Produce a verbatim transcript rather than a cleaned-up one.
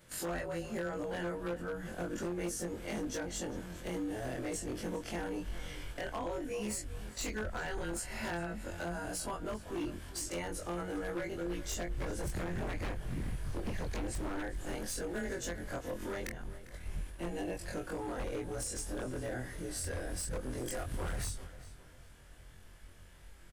flyway here on the Llano River uh, between Mason and Junction in uh, Mason and Kimball County. And all of these sugar islands have uh, swamp milkweed stands on them, and I regularly check those. That's kind of how I got hooked on this Monarch thing. So we're going to go check a couple of them right now. And then it's Coco, my able assistant over there, who's uh, scoping things out for us.